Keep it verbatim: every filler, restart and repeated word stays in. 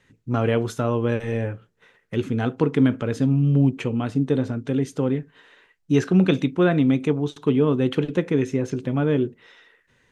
Me habría gustado ver el final porque me parece mucho más interesante la historia y es como que el tipo de anime que busco yo. De hecho, ahorita que decías el tema del,